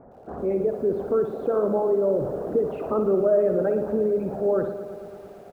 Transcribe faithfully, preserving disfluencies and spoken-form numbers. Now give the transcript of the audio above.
And get this first ceremonial pitch underway in the nineteen eighty-four